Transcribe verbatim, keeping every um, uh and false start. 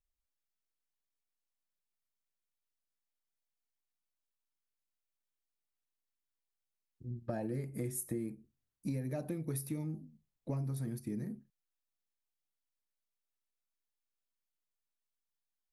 Vale, este, ¿y el gato en cuestión cuántos años tiene?